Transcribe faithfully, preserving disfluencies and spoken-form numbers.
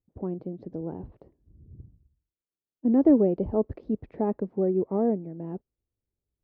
pointing to the left. Another way to help keep track of where you are on your map